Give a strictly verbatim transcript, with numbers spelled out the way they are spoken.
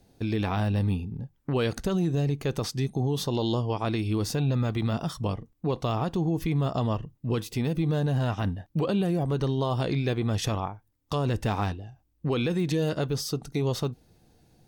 للعالمين، ويقتضي ذلك تصديقه صلى الله عليه وسلم بما أخبر، وطاعته فيما أمر، واجتناب ما نهى عنه، وألا يعبد الله إلا بما شرع. قال تعالى: والذي جاء بالصدق وصدق